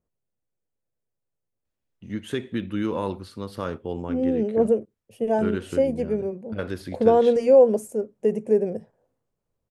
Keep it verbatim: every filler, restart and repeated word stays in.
yüksek bir duyu algısına sahip olman Hmm, o gerekiyor. da Öyle yani şey söyleyeyim gibi yani. mi bu? Perdesi gitar Kulağının için. iyi olması dedikleri mi?